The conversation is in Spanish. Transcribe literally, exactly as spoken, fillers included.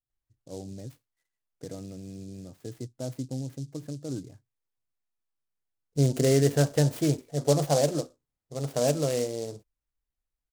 o un mes, pero no, no sé si está así como cien por ciento al día. Increíble, Sebastián, sí, es bueno saberlo, es bueno saberlo. Eh...